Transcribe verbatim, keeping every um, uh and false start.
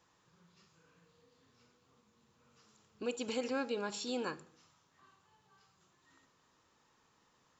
мы тебя любим афина